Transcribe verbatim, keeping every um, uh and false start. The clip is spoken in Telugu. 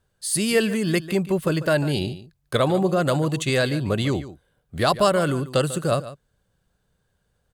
సిఎల్వి లెక్కింపు ఫలితాన్ని క్రమముగా నమోదు చేయాలి మరియు వ్యాపారాలు తరచుగా.